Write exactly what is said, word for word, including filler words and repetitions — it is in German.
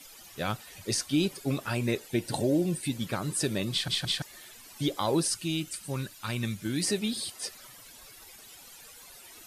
Ja, es geht um eine Bedrohung für die ganze Menschheit, die ausgeht von einem Bösewicht